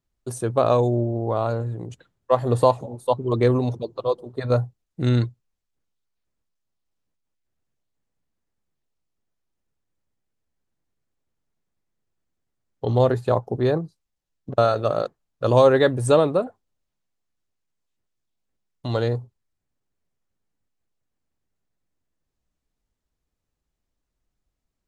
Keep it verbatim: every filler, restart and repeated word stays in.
بس بقى ومش راح لصاحبه وصاحبه جايب له مخدرات وكده. امم. ومارس يعقوبيان. ده ده ده اللي هو رجع بالزمن ده. امال ايه؟